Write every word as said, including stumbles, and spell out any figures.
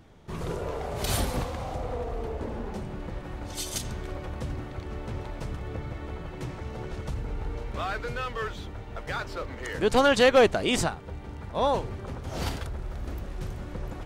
뮤턴을 제거했다. 이 차. 오.